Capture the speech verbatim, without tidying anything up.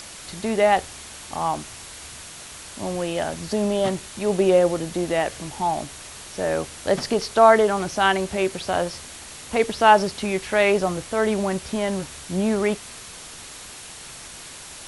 to do that. Um, when we uh, zoom in, you'll be able to do that from home. So let's get started on assigning paper size, paper sizes to your trays on the thirty-one ten new Ricoh